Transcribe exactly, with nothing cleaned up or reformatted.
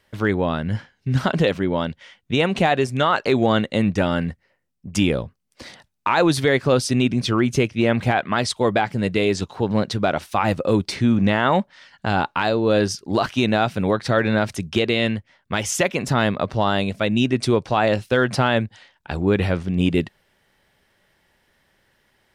everyone, not everyone, the MCAT is not a one and done deal. I was very close to needing to retake the MCAT. My score back in the day is equivalent to about a five oh two now. Uh, I was lucky enough and worked hard enough to get in my second time applying. If I needed to apply a third time, I would have needed